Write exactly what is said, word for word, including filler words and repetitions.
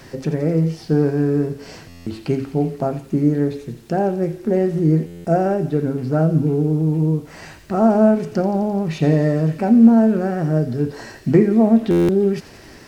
Tresse, puisqu'il faut partir, c'est avec plaisir, adieu nos amours. Partons, chers camarades, buvons tous.